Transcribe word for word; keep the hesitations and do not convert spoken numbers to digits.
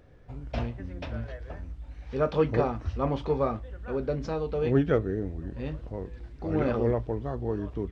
Okay. ¿Y la troika, oh. la Moscova? ¿La vuelta danzado también? Oui, también, oui. ¿Eh? ¿Cómo es? O la polka, y tú.